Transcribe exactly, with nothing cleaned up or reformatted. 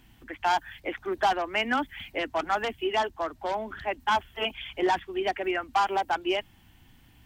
que está escrutado menos, eh, por no decir Alcorcón, Getafe, en la subida que ha habido en Parla también.